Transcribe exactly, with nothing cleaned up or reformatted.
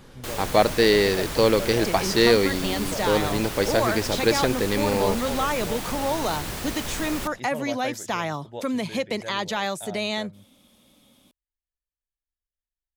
Aparte de todo lo que es el paseo y todos los lindos paisajes que se aprecian, tenemos with a trim for every lifestyle, from the hip and agile sedan